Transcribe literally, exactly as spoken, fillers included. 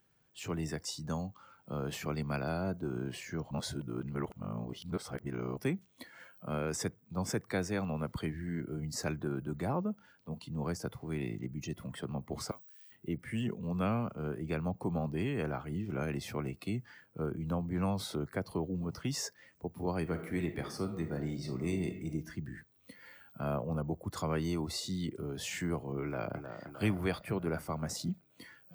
sur les accidents, euh, sur les malades, euh, sur ceux de Nouvelle-Orléans. Euh, cette, dans cette caserne, on a prévu une salle de, de garde, donc il nous reste à trouver les, les budgets de fonctionnement pour ça. Et puis on a euh, également commandé, elle arrive, là elle est sur les quais, euh, une ambulance quatre roues motrices pour pouvoir évacuer les personnes des vallées isolées et des tribus. Euh, on a beaucoup travaillé aussi euh, sur la, la réouverture de la pharmacie.